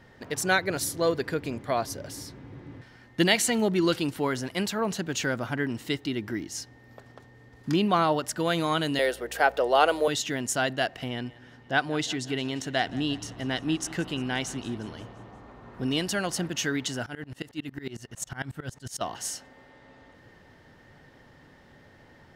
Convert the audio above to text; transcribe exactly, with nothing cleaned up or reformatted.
It's not going to slow the cooking process. The next thing we'll be looking for is an internal temperature of one hundred fifty degrees. Meanwhile, what's going on in there is we're trapped a lot of moisture inside that pan. That moisture is getting into that meat, and that meat's cooking nice and evenly. When the internal temperature reaches one hundred fifty degrees, it's time for us to sauce.